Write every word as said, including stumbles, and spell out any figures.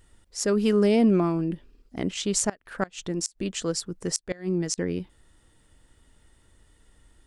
So he lay and moaned, and she sat crushed and speechless with despairing misery.